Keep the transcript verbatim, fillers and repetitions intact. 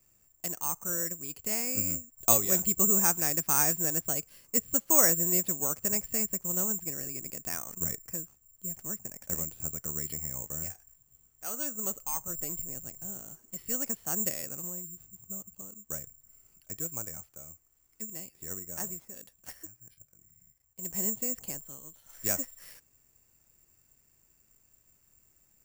an awkward weekday. Mm-hmm. Oh, yeah. When people who have nine to fives, and then it's like, it's the fourth, and they have to work the next day. It's like, well, no one's gonna really going to get down. Right. Because you have to work the next Everyone day. Everyone just has, like, a raging hangover. Yeah. That was always the most awkward thing to me. I was like, ugh. It feels like a Sunday. Then I'm like, it's not fun. Right. I do have Monday off, though. It was nice. Here we go. As you should. Independence Day is canceled. Yes.